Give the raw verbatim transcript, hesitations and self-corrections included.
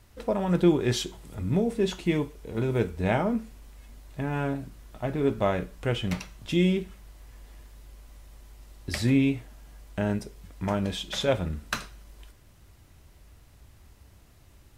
What I want to do is move this cube a little bit down. Uh, I do it by pressing G, Z and minus seven.